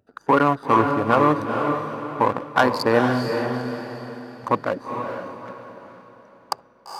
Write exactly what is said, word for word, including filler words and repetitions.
fueron solucionados por A S M J S.